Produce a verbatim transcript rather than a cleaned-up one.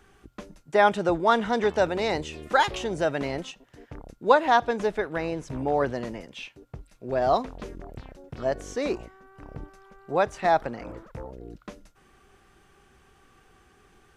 down to the one hundredth of an inch, fractions of an inch, what happens if it rains more than an inch? Well, let's see. What's happening?